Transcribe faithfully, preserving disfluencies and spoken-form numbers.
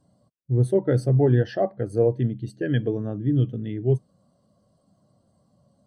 Высокая соболья шапка с золотыми кистями была надвинута на его